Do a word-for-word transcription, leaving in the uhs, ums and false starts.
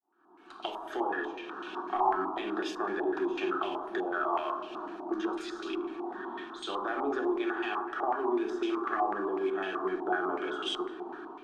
footage um, in the standard edition of the uh, Justice League. So that means that we're gonna have probably the same problem that we had with Batman versus Superman.